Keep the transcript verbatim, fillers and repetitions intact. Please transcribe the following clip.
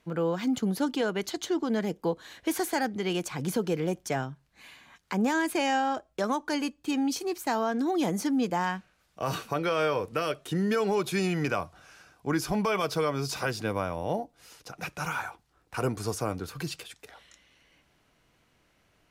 으로 한 중소기업에 첫 출근을 했고 회사 사람들에게 자기소개를 했죠. 안녕하세요. 영업관리팀 신입사원 홍연수입니다. 아, 반가워요. 나 김명호 주임입니다. 우리 선발 맞춰가면서 잘 지내봐요. 자, 나 따라와요. 다른 부서 사람들 소개시켜줄게요.